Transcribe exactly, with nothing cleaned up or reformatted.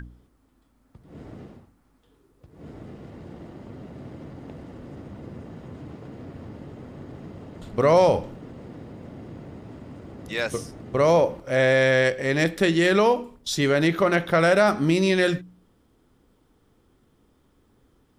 Bro. Yes. Bro, eh, en este hielo, si venís con escalera, mini en el...